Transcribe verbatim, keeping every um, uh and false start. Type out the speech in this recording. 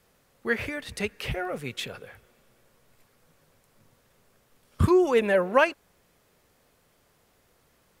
We're here to take care of each other. Who in their right